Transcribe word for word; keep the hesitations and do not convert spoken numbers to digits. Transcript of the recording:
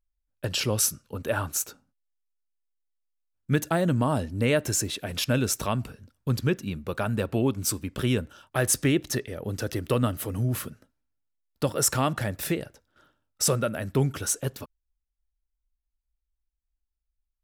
entschlossen und ernst. Mit einem Mal näherte sich ein schnelles Trampeln, und mit ihm begann der Boden zu vibrieren, als bebte er unter dem Donnern von Hufen. Doch es kam kein Pferd, sondern ein dunkles Etwas.